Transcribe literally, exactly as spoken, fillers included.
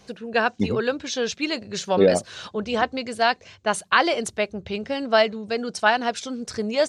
zu tun gehabt, die mhm. Olympische Spiele geschwommen ja. ist. Und die hat mir gesagt, dass alle ins Becken pinkeln, weil du, wenn du zweieinhalb Stunden trainierst,